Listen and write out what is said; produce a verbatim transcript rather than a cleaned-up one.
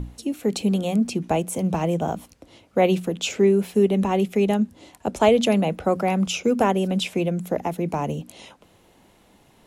Thank you for tuning in to Bites in Body Love. Ready for true food and body freedom? Apply to join my program, True Body Image Freedom for Every Body.